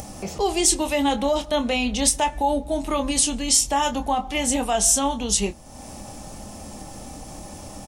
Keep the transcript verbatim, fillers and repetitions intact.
O vice-governador também destacou o compromisso do Estado com a preservação dos recursos